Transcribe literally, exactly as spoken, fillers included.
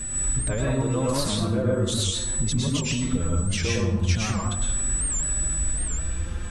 Beyond the north side of Everest is much deeper and showing the chart.